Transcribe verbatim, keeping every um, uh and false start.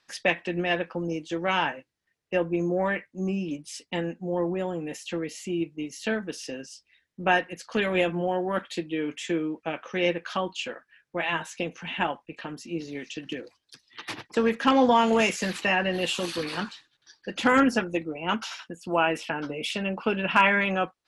unexpected medical needs arrive, there'll be more needs and more willingness to receive these services. But it's clear we have more work to do to uh, create a culture where asking for help becomes easier to do. So we've come a long way since that initial grant. The terms of the grant, this WISE Foundation, included hiring a